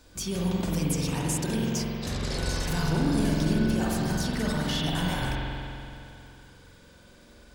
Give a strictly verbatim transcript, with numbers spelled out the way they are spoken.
Wenn sich alles dreht. Warum reagieren wir auf manche Geräusche allergisch?